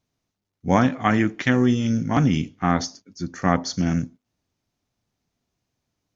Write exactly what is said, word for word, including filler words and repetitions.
“Why are you carrying money?” asked the tribesman.